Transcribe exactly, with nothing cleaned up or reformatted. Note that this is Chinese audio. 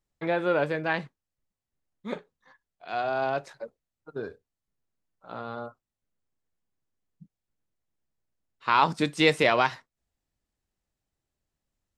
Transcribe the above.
应该是了。现在，呃，城市，呃，好，就揭晓吧。